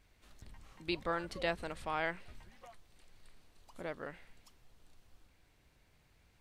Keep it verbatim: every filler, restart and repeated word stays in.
be burned to death in a fire. Whatever.